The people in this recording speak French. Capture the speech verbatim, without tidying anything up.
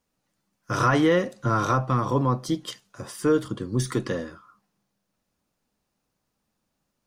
Raillait un rapin romantique à feutre de mousquetaire.